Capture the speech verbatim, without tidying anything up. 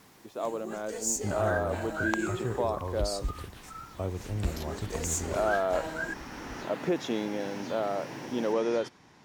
I would imagine uh, would be to clock uh, Why would anyone want to uh, uh, pitching and uh, you know whether that's